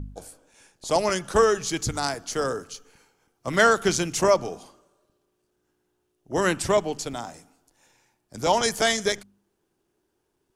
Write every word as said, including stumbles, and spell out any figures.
So I want to encourage you tonight, church. America's in trouble. We're in trouble tonight. And the only thing that